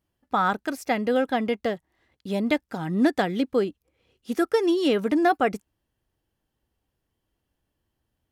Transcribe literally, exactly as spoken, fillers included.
Parker സ്റ്റണ്ടുകൾ കണ്ടിട്ട് എൻറെ കണ്ണു തള്ളിപ്പോയി. ഇതൊക്കെ നീ എവിടുന്നാ പഠി